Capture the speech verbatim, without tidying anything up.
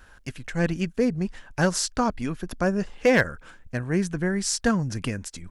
If you try to evade me, I'll stop you if it's by the hair, and raise the very stones against you.